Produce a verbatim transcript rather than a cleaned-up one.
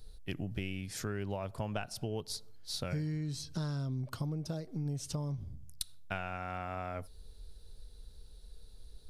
it will be through Live Combat Sports. So who's um, commentating this time? Uh,